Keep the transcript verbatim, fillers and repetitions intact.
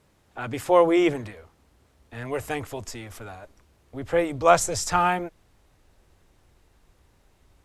uh, before we even do. And we're thankful to you for that. We pray you bless this time.